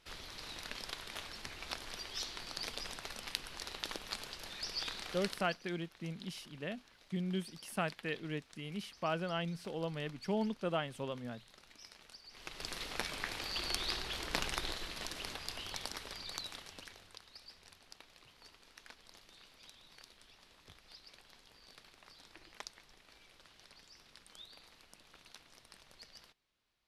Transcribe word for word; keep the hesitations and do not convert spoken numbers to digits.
dört saatte ürettiğin iş ile gündüz iki saatte ürettiğin iş bazen aynısı olamayabilir. Çoğunlukla da aynısı olamıyor.